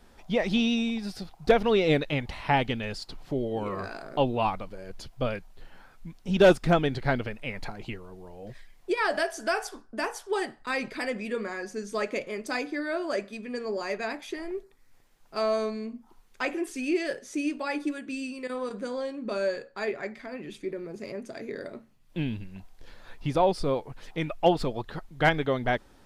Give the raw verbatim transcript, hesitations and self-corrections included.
Yeah, he's definitely an antagonist for yeah. a lot of it, but he does come into kind of an anti-hero role. Yeah, that's that's that's what I kind of viewed him as, is like an anti-hero, like even in the live action. Um, I can see see why he would be, you know, a villain, but I, I kind of just viewed him as an anti-hero. Mm-hmm. He's also, and also, kind of going back